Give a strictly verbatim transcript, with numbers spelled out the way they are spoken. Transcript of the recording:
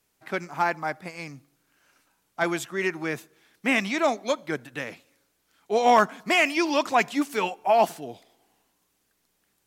I couldn't hide my pain. I was greeted with, man, you don't look good today. Or, man, you look like you feel awful.